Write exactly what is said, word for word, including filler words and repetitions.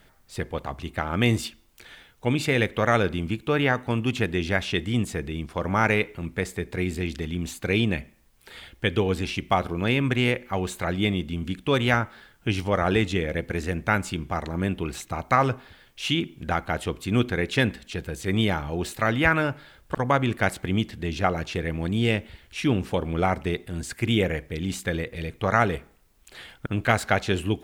Se pot aplica amenzi. Comisia Electorală din Victoria conduce deja ședințe de informare în peste treizeci de limbi străine. Pe douăzeci și patru noiembrie, australienii din Victoria își vor alege reprezentanții în Parlamentul Statal și, dacă ați obținut recent cetățenia australiană, probabil că ați primit deja la ceremonie și un formular de înscriere pe listele electorale. În caz că acest lucru